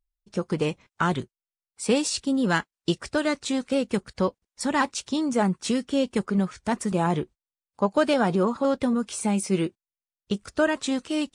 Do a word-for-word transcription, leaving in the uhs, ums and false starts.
局である。正式には、イクトラ中継局と空知金山中継局の二つである。ここでは両方とも記載する。イクトラ中継